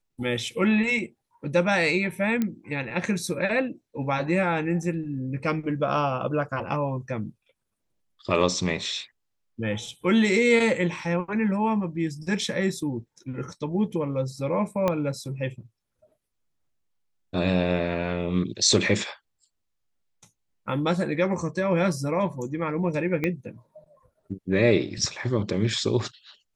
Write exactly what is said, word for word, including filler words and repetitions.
ماشي، قول لي. ده بقى ايه، فاهم يعني؟ اخر سؤال وبعديها ننزل نكمل بقى، اقابلك على القهوة ونكمل. خلاص ماشي. ماشي، قول لي ايه الحيوان اللي هو ما بيصدرش اي صوت؟ الاخطبوط ولا الزرافة ولا السلحفة؟ آم، السلحفة. عامة الإجابة خاطئة، وهي الزرافة، ودي معلومة غريبة جدا. ازاي السلحفة ما بتعملش صوت؟